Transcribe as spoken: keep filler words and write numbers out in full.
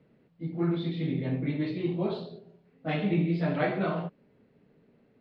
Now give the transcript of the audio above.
equal to sixty degrees, and previously it was ninety degrees, and right now